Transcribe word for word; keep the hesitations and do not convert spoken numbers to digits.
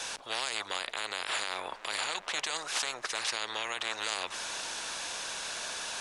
Why, my Anna, how? I hope you don't think that I'm already in love.